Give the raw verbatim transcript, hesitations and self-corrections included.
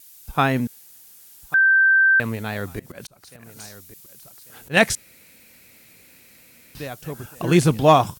time. Family and I are big Red Sox fans. Family and I are big Red Sox fans. The next day, October third, Elisa Bloch